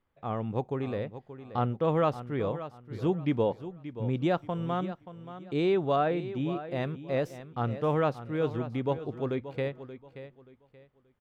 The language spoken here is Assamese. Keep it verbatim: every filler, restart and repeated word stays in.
আৰম্ভ কৰিলে আন্তঃৰাষ্ট্ৰীয় যোগ দিৱস মিডিয়া সন্মান A Y D M S আন্তঃৰাষ্ট্ৰীয় যোগ দিৱস উপলক্ষে